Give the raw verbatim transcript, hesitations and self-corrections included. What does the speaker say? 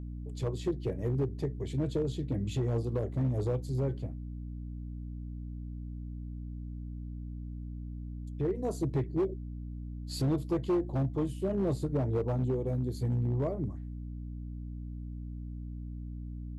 çalışırken, evde tek başına çalışırken, bir şey hazırlarken, yazar çizerken. Şey nasıl peki? Sınıftaki kompozisyon nasıl? Yani yabancı öğrenci senin gibi var mı?